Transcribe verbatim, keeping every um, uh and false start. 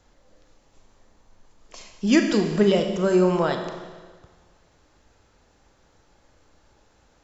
youtube блядь твою мать